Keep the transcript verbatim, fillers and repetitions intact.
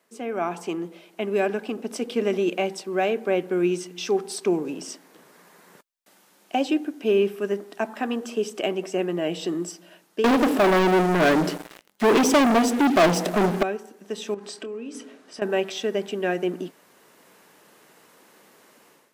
Essay writing, and we are looking particularly at Ray Bradbury's short stories. As you prepare for the upcoming test and examinations, bear the following in mind. Your essay must be based on both the short stories, so make sure that you know them equally.